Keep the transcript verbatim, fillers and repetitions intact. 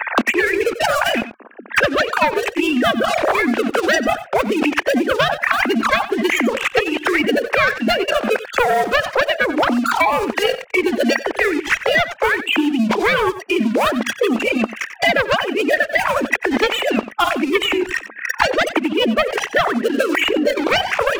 I'd like to begin by selling the lotion that red